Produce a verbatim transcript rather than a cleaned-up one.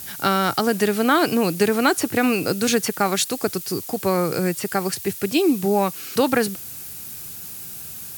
Але деревина, ну, деревина – це прям дуже цікава штука. Тут купа цікавих співпадінь, бо добре